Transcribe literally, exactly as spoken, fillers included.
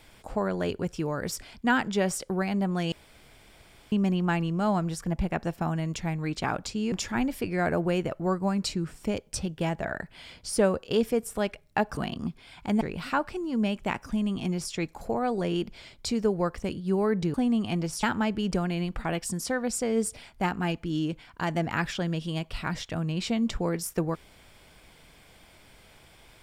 correlate with yours, not just randomly, mini, miny, mo, I'm just going to pick up the phone and try and reach out to you. I'm trying to figure out a way that we're going to fit together. So if it's like a cleaning, and then how can you make that cleaning industry correlate to the work that you're doing? Cleaning industry, that might be donating products and services. That might be uh, them actually making a cash donation towards the work